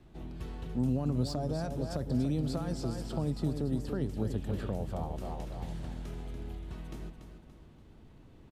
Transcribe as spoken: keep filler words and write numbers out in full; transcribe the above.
One beside that looks like the medium size is twenty-two thirty-three with a control valve.